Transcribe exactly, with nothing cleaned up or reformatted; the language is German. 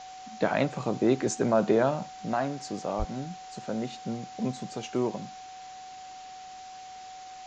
Der einfache Weg ist immer der, Nein zu sagen, zu vernichten und zu zerstören.